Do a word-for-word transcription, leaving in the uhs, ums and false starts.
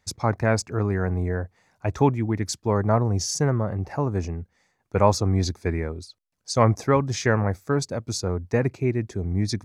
this podcast earlier in the year, I told you we'd explore not only cinema and television, but also music videos. So I'm thrilled to share my first episode dedicated to a music